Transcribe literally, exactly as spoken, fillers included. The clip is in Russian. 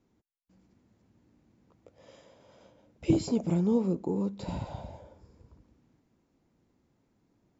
песни про новый год